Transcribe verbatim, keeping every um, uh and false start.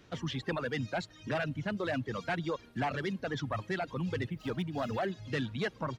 a su sistema de ventas, garantizándole ante notario la reventa de su parcela con un beneficio mínimo anual del diez por ciento.